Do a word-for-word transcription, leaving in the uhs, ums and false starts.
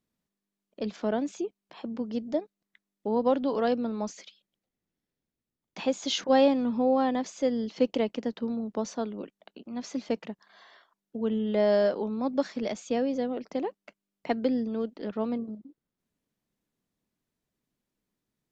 الفرنسي بحبه جدا، وهو برضو قريب من المصري. تحس شوية ان هو نفس الفكرة كده، توم وبصل وال... نفس الفكرة. وال... والمطبخ الآسيوي زي ما قلت لك، بحب النود الرامن.